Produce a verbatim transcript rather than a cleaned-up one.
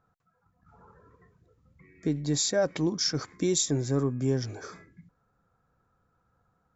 пятьдесят лучших песен зарубежных